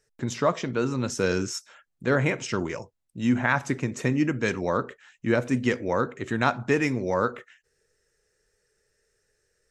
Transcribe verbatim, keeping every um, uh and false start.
Construction businesses, they're a hamster wheel. You have to continue to bid work. You have to get work. If you're not bidding work,